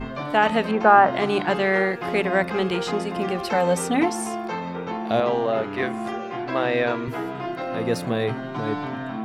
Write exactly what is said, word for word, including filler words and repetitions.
Thad, have you got any other creative recommendations you can give to our listeners? I'll uh, give my, um, I guess my my